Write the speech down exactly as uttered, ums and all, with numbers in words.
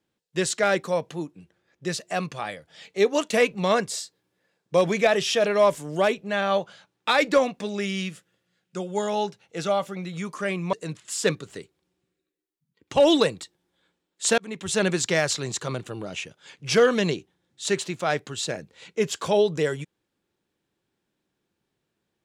This guy called Putin, this empire. It will take months, but we got to shut it off right now. I don't believe the world is offering the Ukraine money sympathy. Poland, seventy percent of its gasoline is coming from Russia. Germany, sixty-five percent. It's cold there. You